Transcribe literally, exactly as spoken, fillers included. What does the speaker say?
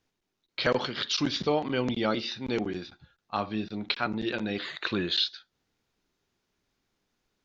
Cewch eich trwytho mewn iaith newydd a fydd yn canu yn eich clust.